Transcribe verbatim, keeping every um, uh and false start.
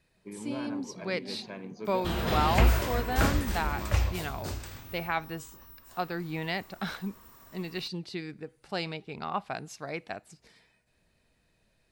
seems, which bodes well for them that, you know, they have this other unit in addition to the playmaking offense, right? That's